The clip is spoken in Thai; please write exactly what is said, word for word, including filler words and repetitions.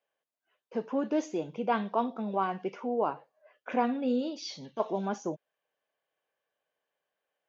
เธอพูดด้วยเสียงที่ดังก้องกังวานไปทั่วครั้งนี้ฉันตกลงมาสูง